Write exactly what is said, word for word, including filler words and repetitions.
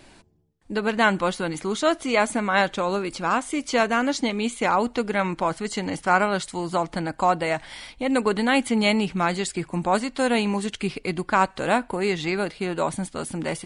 Dobar dan, poštovani slušalci, ja sam Maja Čolović-Vasić, a današnja emisija Autogram posvećena je stvaralaštvu Zoltana Kodaja, jednog od najcenjenijih mađarskih kompozitora i muzičkih edukatora koji je živeo od hiljadu osamsto osamdeset